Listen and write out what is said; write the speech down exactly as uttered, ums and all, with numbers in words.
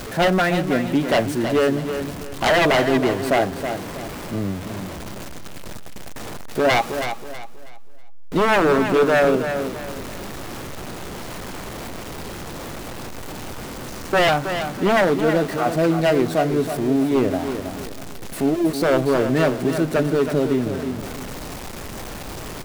开慢一点比赶时间还要来得友善。嗯，对啊，因为我觉得，对啊，因为我觉得卡车应该也算是服务业啦，服务社会，没有不是针对特定人。